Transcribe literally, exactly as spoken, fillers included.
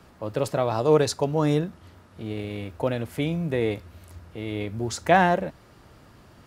otros trabajadores como él, eh, con el fin de eh, buscar